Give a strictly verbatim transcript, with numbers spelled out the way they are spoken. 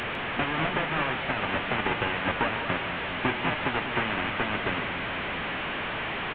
I remember how I sat on the table there in the blackness, with touch of the stream and fingerprints.